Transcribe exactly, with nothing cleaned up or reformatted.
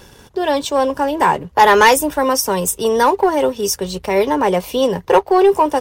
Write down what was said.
durante o ano calendário. Para mais informações e não correr o risco de cair na malha fina, procure um contador